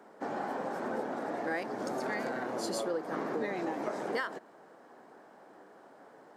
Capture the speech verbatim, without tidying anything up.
Right? It's great. It's just really kind of cool. Very nice. Yeah.